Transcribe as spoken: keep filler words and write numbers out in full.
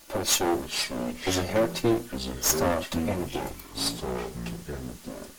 pursuit is a healthy start to anything.